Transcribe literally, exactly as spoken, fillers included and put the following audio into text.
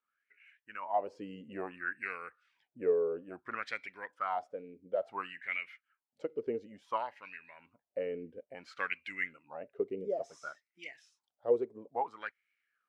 you know, obviously you're you're you're you're you're pretty much had to grow up fast, and that's where you kind of took the things that you saw from your mom and and started doing them, right? Cooking and yes. stuff like that. Yes. How was it? What was it like